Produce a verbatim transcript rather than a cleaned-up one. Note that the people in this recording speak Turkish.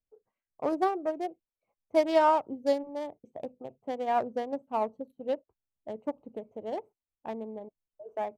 O yüzden, böyle, tereyağı üzerine, işte, ekmek, tereyağı üzerine salça sürüp, eee, çok tüketiriz annemle özellikle.